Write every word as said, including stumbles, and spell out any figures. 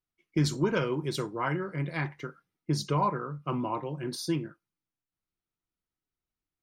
His widow is a writer and actor, his daughter a model and singer.